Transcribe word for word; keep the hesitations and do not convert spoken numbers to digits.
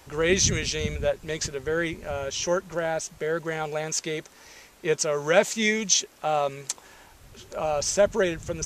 grazing regime that makes it a very uh, short grass, bare ground landscape. It's a refuge um, uh, separated from the